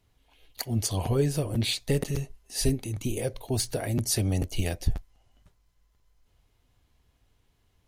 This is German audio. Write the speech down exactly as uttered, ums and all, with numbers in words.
Unsere Häuser und Städte sind in die Erdkruste einzementiert.